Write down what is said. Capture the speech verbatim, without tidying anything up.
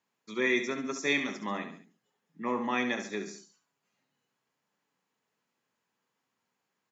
His way isn't the same as mine, nor mine as his.